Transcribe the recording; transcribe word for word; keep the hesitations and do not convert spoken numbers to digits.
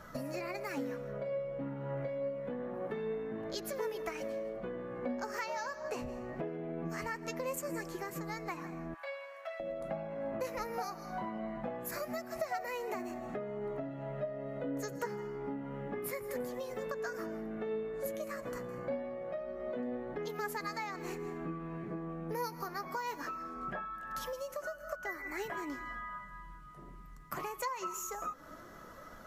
信じられないよ。いつもみたいにおはようって笑ってくれそうな気がするんだよ。でももうそんなことはないんだね。ずっとずっと君のことが好きだった。今更だよね。もうこの声が君に届くことはないのに、これじゃあ一緒。